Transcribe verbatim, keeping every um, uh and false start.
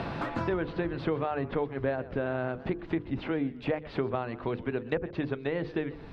There was Stephen Silvani talking about uh, pick fifty-three, Jack Silvani. Of course, a bit of nepotism there, Stephen.